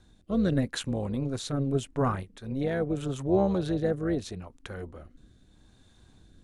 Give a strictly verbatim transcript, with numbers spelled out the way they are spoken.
On the next morning the sun was bright, and the air was as warm as it ever is in October.